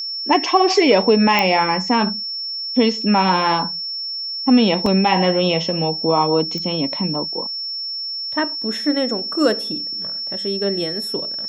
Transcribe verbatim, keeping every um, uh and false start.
那超市也会卖呀，像 Prisma，他们也会卖那种野生蘑菇啊，我之前也看到过。它不是那种个体的嘛，它是一个连锁的。